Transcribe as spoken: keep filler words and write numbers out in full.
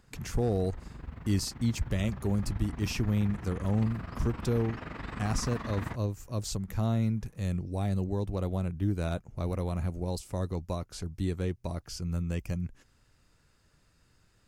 control, is each bank going to be issuing their own crypto asset of, of, of some kind? And why in the world would I want to do that? Why would I want to have Wells Fargo bucks or B of A bucks, and then they can